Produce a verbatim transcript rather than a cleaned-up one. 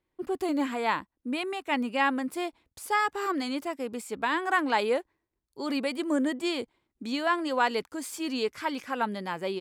आं फोथायनो हाया बे मेकानिकआ मोनसे फिसा फाहामनायनि थाखाय बेसेबां रां लायो! ओरैबायदि मोनो दि बियो आंनि वालेटखौ सिरियै खालि खालामनो नाजायो!